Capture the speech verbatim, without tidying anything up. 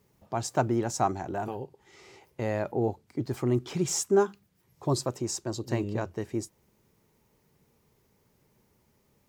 stabila samhällen. Ja. Eh, och utifrån den kristna konservatismen så tänker mm. jag att det finns